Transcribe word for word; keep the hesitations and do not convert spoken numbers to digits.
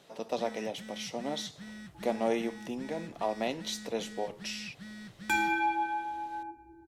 a totes aquelles persones que no hi obtinguen almenys tres vots.